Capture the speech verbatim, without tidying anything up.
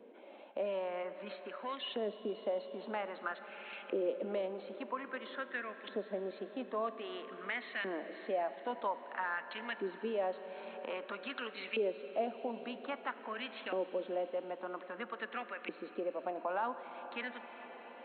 Ε, δυστυχώς στις, στις μέρες μας ε, με ανησυχεί πολύ περισσότερο που σας ανησυχεί το ότι μέσα σε αυτό το α, κλίμα της βίας, ε, τον κύκλο της βίας έχουν μπει και τα κορίτσια, όπως λέτε, με τον οποιοδήποτε τρόπο επίσης, κύριε Παπα-Νικολάου, και είναι το